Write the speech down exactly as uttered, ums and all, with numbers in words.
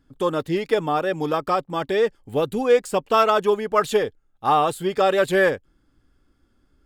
તો નથી કે મારે મુલાકાત માટે વધુ એક સપ્તાહ રાહ જોવી પડશે. આ અસ્વીકાર્ય છે.